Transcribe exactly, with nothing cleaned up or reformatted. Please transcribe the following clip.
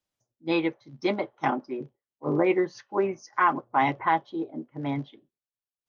native to Dimmit County, were later squeezed out by Apache and Comanche.